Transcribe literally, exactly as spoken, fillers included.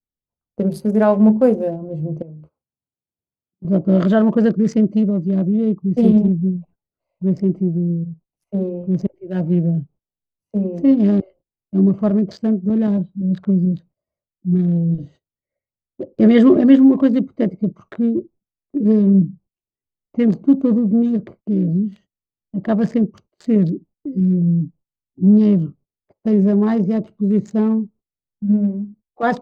Temos de fazer alguma coisa ao mesmo tempo. Exato, arranjar uma coisa que dê sentido ao dia a dia e que dê Sim, sentido dê sentido sim, dê sentido à vida. sim, Sim, é é uma forma interessante de olhar as coisas, mas é mesmo é mesmo uma coisa hipotética, porque, hum, tendo tu todo o dinheiro que queres, acaba sempre por ser, hum, dinheiro que tens a mais e à disposição uhum, quase